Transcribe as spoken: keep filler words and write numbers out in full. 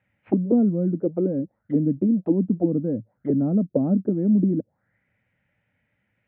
Football world கப்பில் எங்கள் team தோற்று போகிறத என்னால் பார்க்கவே முடியல.